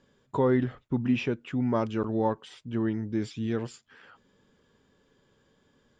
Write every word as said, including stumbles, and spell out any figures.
Coyle published two major works during these years.